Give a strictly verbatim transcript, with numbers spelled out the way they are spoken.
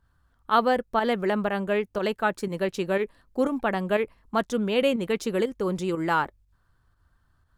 அவர் பல விளம்பரங்கள், தொலைக்காட்சி நிகழ்ச்சிகள், குறும்படங்கள் மற்றும் மேடை நிகழ்ச்சிகளில் தோன்றியுள்ளார்.